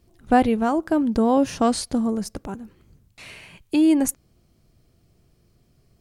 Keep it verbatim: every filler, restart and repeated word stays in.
Very welcome до шостого листопада. І наступне.